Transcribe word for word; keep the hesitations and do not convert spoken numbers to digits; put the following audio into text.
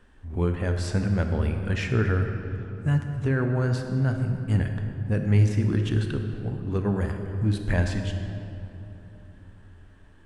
would have sentimentally assured her that there was nothing in it, that Maisie was just a poor little rat whose passage